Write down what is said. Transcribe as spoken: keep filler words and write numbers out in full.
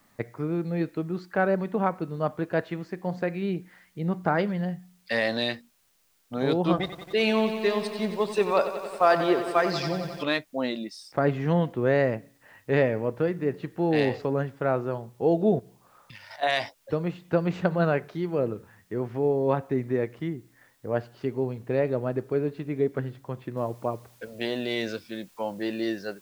É que no YouTube os caras é muito rápido. No aplicativo você consegue ir no time, né? É, né? No Porra. YouTube tem uns, tem uns que você faria, faz junto, né, com eles. Faz junto, é. É, uma doideira. Tipo é. Solange Frazão. Ô, Gu. É. Estão me, tão me chamando aqui, mano. Eu vou atender aqui. Eu acho que chegou a entrega, mas depois eu te ligo aí pra gente continuar o papo. Beleza, Filipão, beleza.